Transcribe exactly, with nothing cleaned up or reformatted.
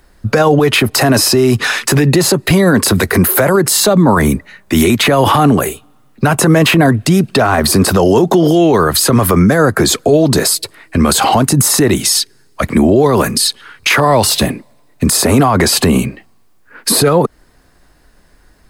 Bell Witch of Tennessee, to the disappearance of the Confederate submarine, the H L Hunley, not to mention our deep dives into the local lore of some of America's oldest and most haunted cities, like New Orleans, Charleston, and Saint Augustine. So,